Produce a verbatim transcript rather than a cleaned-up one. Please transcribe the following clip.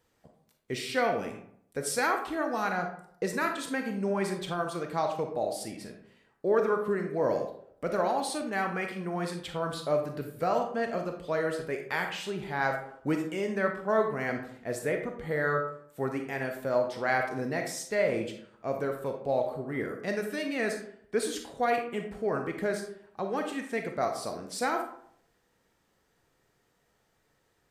is showing that South Carolina is not just making noise in terms of the college football season or the recruiting world, but they're also now making noise in terms of the development of the players that they actually have within their program as they prepare for the N F L draft and the next stage of their football career. And the thing is, this is quite important because I want you to think about something. South